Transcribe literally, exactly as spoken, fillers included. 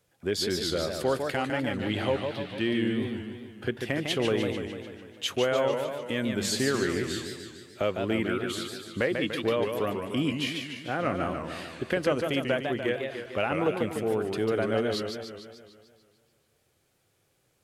This is uh, forthcoming, and we hope to do potentially twelve in the series of leaders, maybe twelve from each. I don't know. Depends on the feedback we get, but I'm looking forward to it. I know this